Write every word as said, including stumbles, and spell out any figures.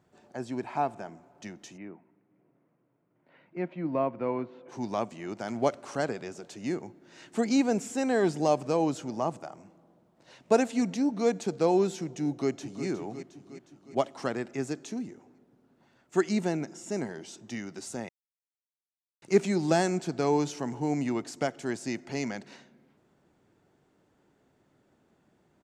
as you would have them do to you. If you love those who love you, then what credit is it to you? For even sinners love those who love them. But if you do good to those who do good to you, what credit is it to you? For even sinners do the same. If you lend to those from whom you expect to receive payment,